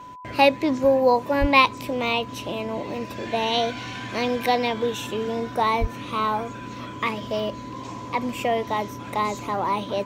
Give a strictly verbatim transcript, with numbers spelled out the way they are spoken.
Hey people, welcome back to my channel, and today I'm gonna be showing you guys how I hit I'm showing you guys guys how I hit